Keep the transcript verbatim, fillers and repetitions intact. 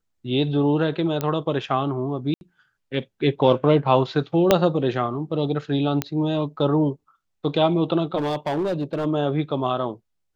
ये जरूर है कि मैं थोड़ा परेशान हूँ अभी। एक एक कॉर्पोरेट हाउस से थोड़ा सा परेशान हूँ, पर अगर फ्रीलांसिंग में करूँ तो क्या मैं उतना कमा पाऊंगा जितना मैं अभी कमा रहा हूँ?